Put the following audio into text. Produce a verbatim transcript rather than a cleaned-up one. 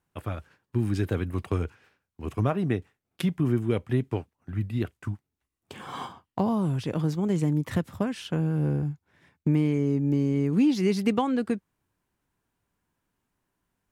Enfin, vous, vous êtes avec votre, votre mari, mais qui pouvez-vous appeler pour lui dire tout ? Oh, j'ai heureusement des amis très proches. Euh, mais, mais oui, j'ai, j'ai des bandes de copines.